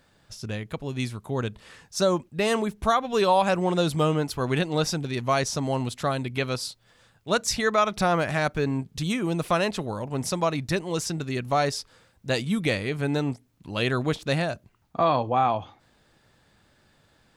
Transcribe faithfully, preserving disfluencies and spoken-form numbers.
today. A couple of these recorded. So, Dan, we've probably all had one of those moments where we didn't listen to the advice someone was trying to give us. Let's hear about a time it happened to you in the financial world when somebody didn't listen to the advice that you gave and then later wished they had. Oh, wow.